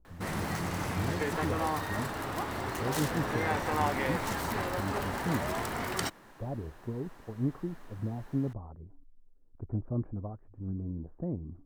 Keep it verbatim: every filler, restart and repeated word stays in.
That is, growth or increase of mass in the body. The consumption of oxygen remaining the same,